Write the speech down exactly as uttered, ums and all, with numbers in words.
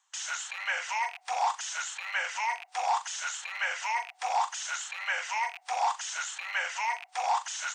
Metal boxes, metal boxes, metal boxes, metal boxes, metal boxes.